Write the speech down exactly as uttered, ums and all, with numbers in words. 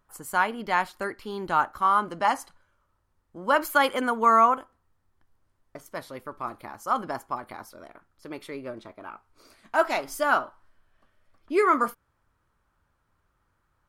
society dash thirteen dot com, the best website in the world, especially for podcasts. All the best podcasts are there, so make sure you go and check it out. Okay, so you remember